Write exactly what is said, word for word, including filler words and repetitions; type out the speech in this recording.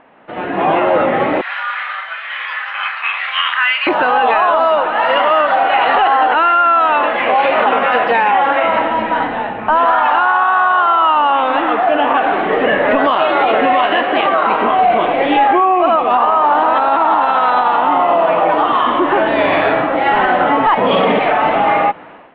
You're so legal. Oh, sit down. Oh, it's gonna happen. Come on, come on, that's it. Come on, come on. Boom. Oh.